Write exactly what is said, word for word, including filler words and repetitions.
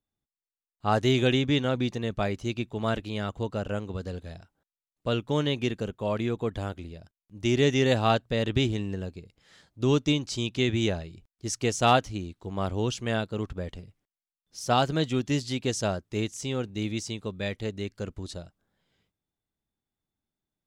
आधी घड़ी भी न बीतने पाई थी कि कुमार की आंखों का रंग बदल गया। पलकों ने गिरकर कौड़ियों को ढांक लिया। धीरे धीरे हाथ पैर भी हिलने लगे। दो तीन छींकें भी आई, जिसके साथ ही कुमार होश में आकर उठ बैठे। साथ में ज्योतिष जी के साथ तेज सिंह और देवी सिंह को बैठे देखकर पूछा,